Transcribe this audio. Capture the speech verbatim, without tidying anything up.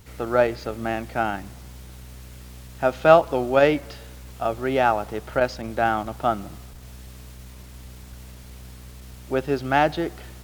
the race of mankind have felt the weight of reality pressing down upon them. With his magic